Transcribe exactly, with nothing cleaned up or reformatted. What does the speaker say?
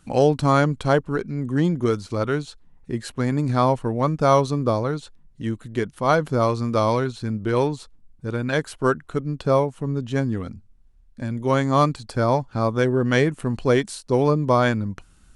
old-time typewritten green goods letters explaining how for one thousand dollars you could get five thousand dollars in bills that an expert couldn't tell from the genuine, and going on to tell how they were made from plates stolen by an employee.